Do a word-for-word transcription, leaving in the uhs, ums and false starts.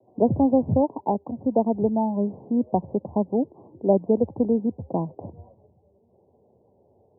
Gaston Jasser a considérablement enrichi par ses travaux la dialectologie picarde.